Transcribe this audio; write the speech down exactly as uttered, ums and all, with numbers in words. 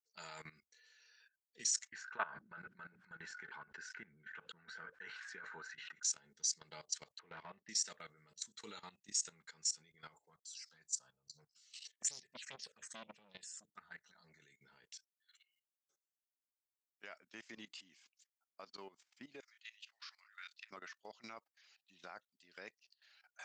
Ähm, ist, ist klar, man, man, man ist gebranntes Kind. Ich glaube, man muss halt echt sehr vorsichtig sein, dass man da zwar tolerant ist, aber wenn man zu tolerant ist, dann kann es dann irgendwie auch zu spät sein. Also, ich finde es auf jeden Fall eine super heikle Angelegenheit. Ja, definitiv. Also viele, mit denen ich auch schon mal über das Thema gesprochen habe, die sagten direkt, äh,